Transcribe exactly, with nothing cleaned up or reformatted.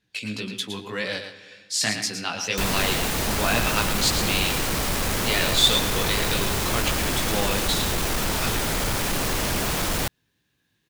kingdom to a greater sense, and that they were like, whatever happens to me, yeah, it'll suck, but it'll contribute towards